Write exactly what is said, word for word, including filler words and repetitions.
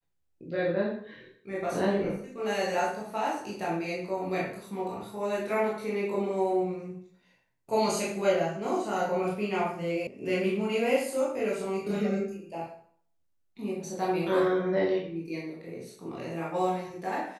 ¿verdad? Me pasa con Ay, ese, con la de The Last of Us y también con, bueno, que como con Juego de Tronos tiene como, mm, como secuelas, ¿no? O sea, como spin-off de- del mismo universo, pero son historias ujú, distintas. Y me pasa también con ándale. emitiendo, que es como de dragones y tal.